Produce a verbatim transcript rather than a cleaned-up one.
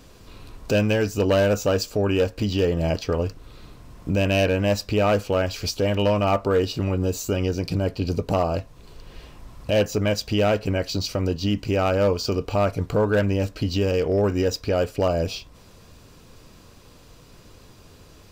Then there's the Lattice Ice forty F P G A naturally. Then add an S P I flash for standalone operation when this thing isn't connected to the Pi. Add some S P I connections from the G P I O so the Pi can program the F P G A or the S P I flash.